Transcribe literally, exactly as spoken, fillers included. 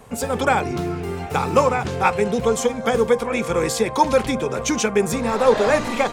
naturali. Da allora ha venduto il suo impero petrolifero e si è convertito da ciuccia benzina ad auto elettrica